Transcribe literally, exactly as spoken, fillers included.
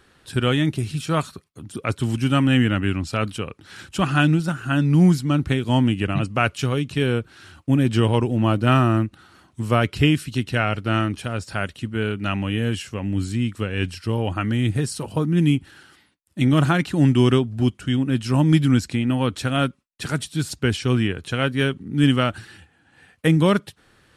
ترایین که هیچ وقت از تو وجودم نمیرن بیرون سجاد، چون هنوز هنوز من پیغام میگیرم از بچه هایی که اون اجراها رو اومدن و کیفی که کردن، چه از ترکیب نمایش و موزیک و اجرا و همه حس و حال. میدونی انگار هر کی اون دوره بود توی اون اجرا میدونست که این آقا چقدر چقدر چیز اسپشیالیه، چقدر یه میدونی، و انگار